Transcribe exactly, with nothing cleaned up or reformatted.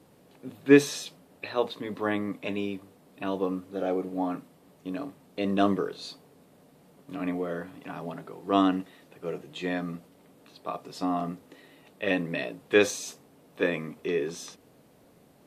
this helps me bring any album that I would want, you know, in numbers. You know, anywhere, you know, I want to go run, I go to the gym, just pop this on, and man, this thing is